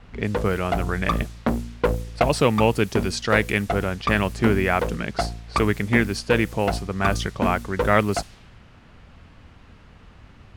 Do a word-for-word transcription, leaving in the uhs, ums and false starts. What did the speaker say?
input on the René. It's also multed to the strike input on channel two of the Optimix, so we can hear the steady pulse of the master clock regardless